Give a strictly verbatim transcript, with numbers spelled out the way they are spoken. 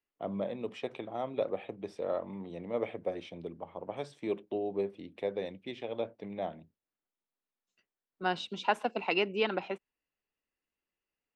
أمّا إنه بشكل عام لأ باحب س م يعني ما باحب أعيش عند البحر، باحس في رطوبة، في كذا، يعني في شغلات تمنعني. مش مش حاسة في الحاجات دي، أنا باحس